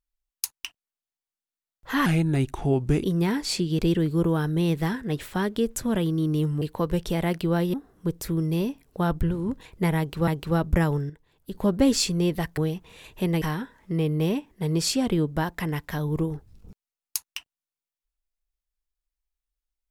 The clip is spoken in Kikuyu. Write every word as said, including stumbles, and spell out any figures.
Haha hena ikombe inya cigĩrĩirwo igũrũ wa metha na ibangĩtwo raini-inĩ ĩmwe. Ikombe kĩa rangi wa mũtune, wa blue na rangi wa rangi wa brown. Ikombe ici nĩ thaka, hena nene na nĩ cia rĩũmba kana kaurũ.